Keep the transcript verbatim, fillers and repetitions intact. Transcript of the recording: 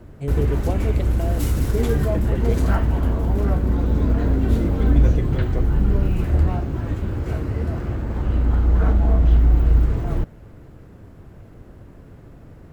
¿Desde cuándo que está